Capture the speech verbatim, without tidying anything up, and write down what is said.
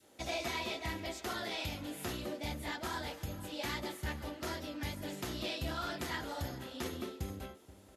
Nedelja je dan bez škole, emisiju deca vole, Krucijada svakom godi, majstorski je i od zavodi.